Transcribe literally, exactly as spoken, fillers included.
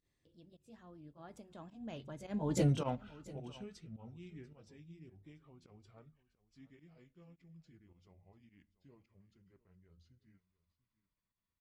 染疫之後，如果症狀輕微或者冇症狀，無需前往醫院或者醫療機構就診，自己喺家中治療就可以。之後重症嘅病人先至。